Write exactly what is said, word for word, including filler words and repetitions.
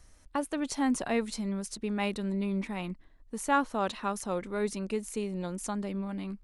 As the return to Overton was to be made on the noon train, the Southard household rose in good season on Sunday morning.